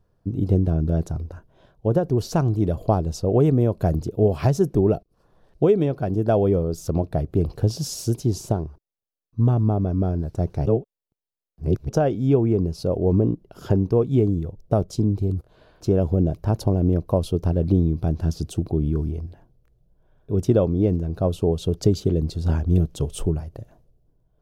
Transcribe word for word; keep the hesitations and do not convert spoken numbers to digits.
一天到晚都在长大。我在读上帝的话的时候，我也没有感觉，我还是读了，我也没有感觉到我有什么改变。可是实际上慢慢慢慢的在改变。在幼燕的时候，我们很多燕友到今天结了婚了，他从来没有告诉他的另一半他是住过幼燕的。我记得我们院长告诉我说，这些人就是还没有走出来的。